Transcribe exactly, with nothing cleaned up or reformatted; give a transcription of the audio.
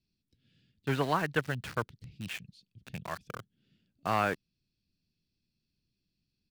There's a lot of different interpretations of King Arthur. Uh,